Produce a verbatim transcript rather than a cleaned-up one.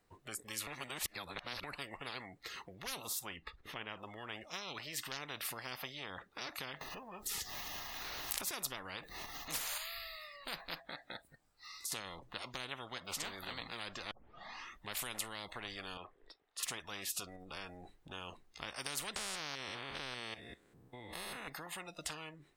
This, these women are together in the morning when I'm well asleep. Find out in the morning, oh, he's grounded for half a year. Okay, well, that's, that sounds about right. So, but I never witnessed yeah, any of them. I mean, and I, I, my friends were all pretty, you know, straight-laced and, and no. I, I, there was one time, my girlfriend at the time,